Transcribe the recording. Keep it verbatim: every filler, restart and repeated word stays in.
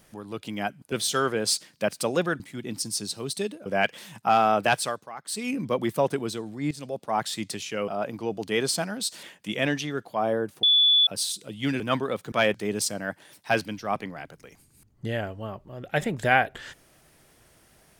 We're looking at the service that's delivered compute instances hosted. That uh, that's our proxy, but we felt it was a reasonable proxy to show uh, in global data centers the energy required for a, a unit, a number of by a data center has been dropping rapidly. Yeah, wow. I think that